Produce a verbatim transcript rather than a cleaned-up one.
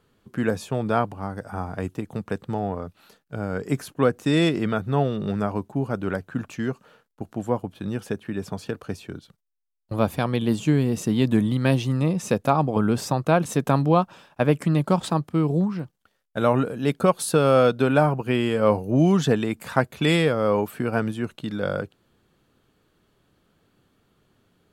La population d'arbres a, a, a été complètement euh, euh, exploitée et maintenant on, on a recours à de la culture pour pouvoir obtenir cette huile essentielle précieuse. On va fermer les yeux et essayer de l'imaginer. Cet arbre, le santal, c'est un bois avec une écorce un peu rouge. Alors l'écorce de l'arbre est euh, rouge, elle est craquelée euh, au fur et à mesure qu'il... Euh,